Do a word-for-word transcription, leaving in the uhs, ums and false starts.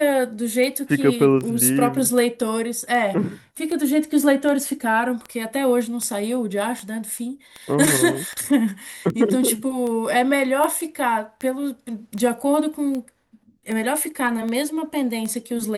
do jeito Fica que pelos os próprios livros. leitores. É, fica do jeito que os leitores ficaram, porque até hoje não saiu o diacho, né, do fim. Aham. Então, tipo, é melhor ficar pelo, de acordo com. É melhor ficar na mesma pendência que os